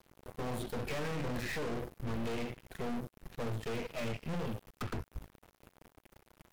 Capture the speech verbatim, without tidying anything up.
who's appearing on the show Monday through Thursday at noon.